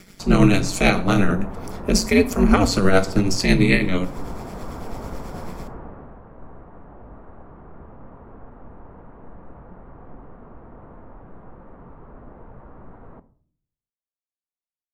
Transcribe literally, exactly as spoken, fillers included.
known as Fat Leonard, escaped from house arrest in San Diego.